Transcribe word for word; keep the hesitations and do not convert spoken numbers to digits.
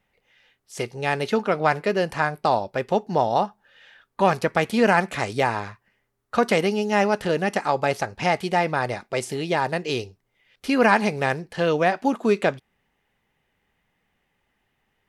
เสร็จงานในช่วงกลางวันก็เดินทางต่อไปพบหมอก่อนจะไปที่ร้านขายยาเข้าใจได้ง่ายๆว่าเธอน่าจะเอาใบสั่งแพทย์ที่ได้มาเนี่ยไปซื้อยานั่นเองที่ร้านแห่งนั้นเธอแวะพูดคุยกับ